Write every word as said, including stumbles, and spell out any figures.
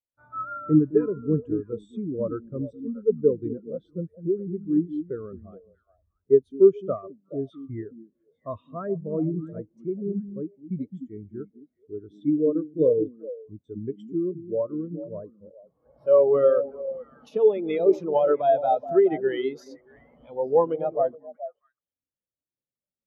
In the dead of winter, the seawater comes into the building at less than forty degrees Fahrenheit. Its first stop is here, a high-volume titanium plate heat exchanger where the seawater flow meets a mixture of water and glycol. So we're chilling the ocean water by about three degrees, and we're warming up our